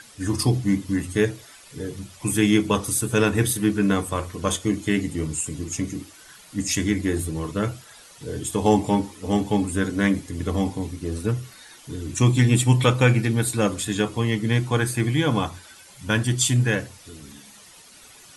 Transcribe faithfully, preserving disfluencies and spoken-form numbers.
Çok büyük bir ülke. E, kuzeyi, batısı falan hepsi birbirinden farklı. Başka ülkeye gidiyormuşsun gibi. Çünkü üç şehir gezdim orada. E, işte Hong Kong, Hong Kong üzerinden gittim. Bir de Hong Kong'u gezdim. E, çok ilginç. Mutlaka gidilmesi lazım. İşte Japonya, Güney Kore seviliyor ama bence Çin de